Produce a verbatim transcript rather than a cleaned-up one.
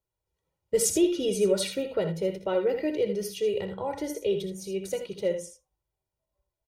The speakeasy was frequented by record industry and artist agency executives.